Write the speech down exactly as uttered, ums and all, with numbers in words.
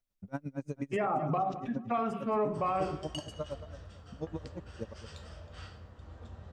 Ben mesela ya baktıktan sonra bazı